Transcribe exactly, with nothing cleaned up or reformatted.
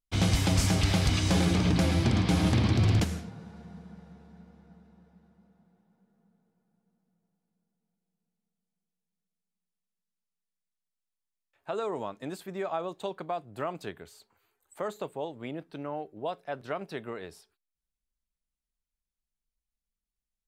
Hello everyone, in this video I will talk about drum triggers. First of all, we need to know what a drum trigger is.